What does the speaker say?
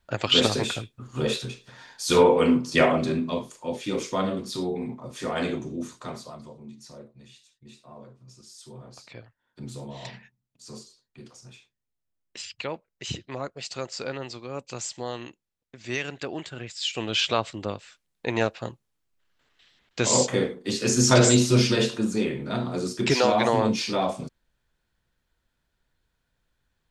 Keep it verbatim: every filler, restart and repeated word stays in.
einfach schlafen kann. Richtig, richtig. So, und ja, und in, auf, auf hier auf Spanien bezogen, für einige Berufe kannst du einfach um die Zeit nicht, nicht arbeiten. Es ist zu heiß. Okay. Im Sommer ist das, geht das nicht. Ich glaube, ich mag mich daran zu erinnern sogar, dass man während der Unterrichtsstunde schlafen darf in Japan. Das, Okay, ich, es ist halt das, nicht so schlecht gesehen, ne? Also es gibt genau, Schlafen genau. und Schlafen.